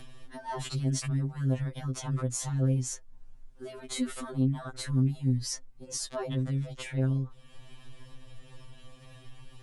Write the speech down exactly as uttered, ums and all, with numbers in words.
I laughed against my will at her ill-tempered sallies. They were too funny not to amuse, in spite of their vitriol.